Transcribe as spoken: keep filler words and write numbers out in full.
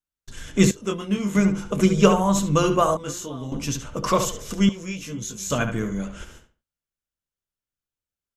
is the maneuvering of the Yars mobile missile launchers across three regions of Siberia.